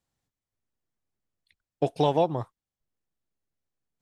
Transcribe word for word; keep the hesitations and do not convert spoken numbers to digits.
Oklava mı?